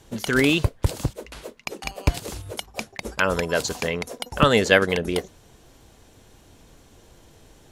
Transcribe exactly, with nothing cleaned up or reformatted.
Three? I don't think that's a thing. I don't think it's ever gonna be a